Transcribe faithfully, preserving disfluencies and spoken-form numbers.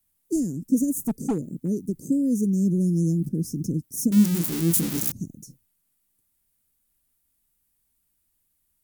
Yeah, because that's the core, right? The core is enabling a young person to somehow have a roof over their head.